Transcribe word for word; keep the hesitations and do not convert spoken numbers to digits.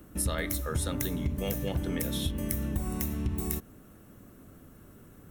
Sites are something you won't want to miss.